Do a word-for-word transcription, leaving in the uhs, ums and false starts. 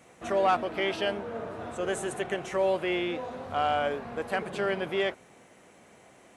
Control application. So this is to control the, uh, the temperature in the vehicle.